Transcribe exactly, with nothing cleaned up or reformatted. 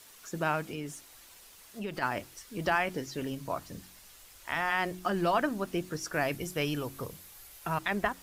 talks about is your diet. Your diet is really important. And a lot of what they prescribe is very local. Uh, and that's